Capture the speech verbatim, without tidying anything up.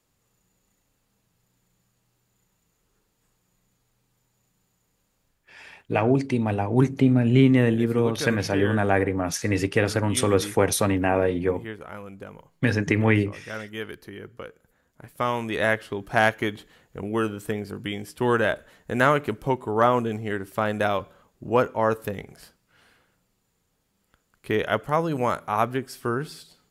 La última, la última línea del If you libro look se at a me salió una shared lágrima, sin ni siquiera hacer un solo community, esfuerzo ni nada, y yo here's Island Demo. me sentí Okay, so muy... I gotta give it to you, but I found the actual package and where the things are being stored at. And now I can poke around in here to find out what are things. Okay, I probably want objects first.